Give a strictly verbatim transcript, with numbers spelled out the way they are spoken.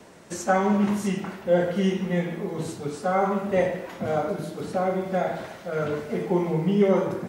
stavnici, ki ne vzpostavite, vzpostavite ekonomijo